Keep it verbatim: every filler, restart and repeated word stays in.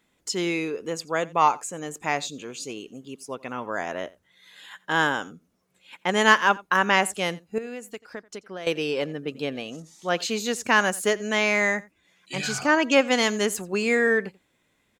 to this red box in his passenger seat, and he keeps looking over at it. Um, and then I, I, I'm asking, who is the cryptic lady in the beginning? Like, she's just kind of sitting there, and yeah. she's kind of giving him this weird